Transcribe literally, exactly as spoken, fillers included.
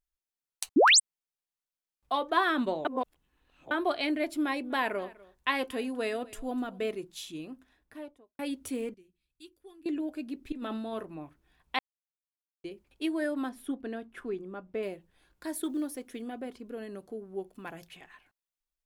Obambo. Obambo en rech ma ibaro aeto iweyo tuo maber e chieng' kaeto ka itede ikuongo iluoke gi pi mamor mor. Iweyo ma sup ne ochwiny maber. Ka subno osechwiny maber tibiro neno kowuok marachar.